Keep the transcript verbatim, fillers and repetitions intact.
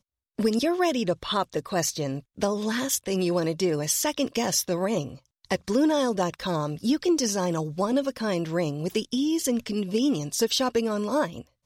When you're ready to pop the question, the last thing you want to do is second-guess the ring. At Blue Nile dot com, you can design a one-of-a-kind ring with the ease and convenience of shopping online.